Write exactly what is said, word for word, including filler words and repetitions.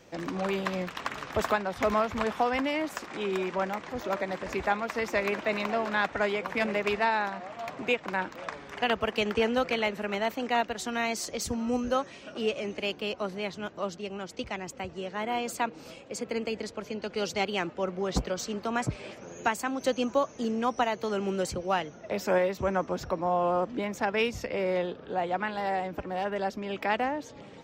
Muy, pues cuando somos muy jóvenes y bueno, pues lo que necesitamos es seguir teniendo una proyección de vida digna. Claro, porque entiendo que la enfermedad en cada persona es, es un mundo y entre que os, os diagnostican hasta llegar a esa, ese treinta y tres por ciento que os darían por vuestros síntomas, pasa mucho tiempo y no para todo el mundo es igual. Eso es, bueno, pues como bien sabéis, eh, la llaman la enfermedad de las mil caras.